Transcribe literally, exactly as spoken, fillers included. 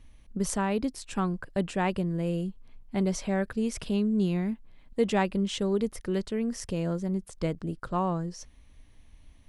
Beside its trunk a dragon lay, and as Heracles came near, the dragon showed its glittering scales and its deadly claws.